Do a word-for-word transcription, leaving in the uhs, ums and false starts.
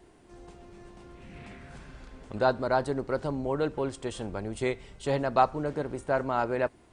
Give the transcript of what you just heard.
અમદાવાદમાં રાજ્યનું પ્રથમ મોડલ પોલીસ સ્ટેશન બન્યું છે. શહેરના બાપુનગર વિસ્તારમાં આવેલા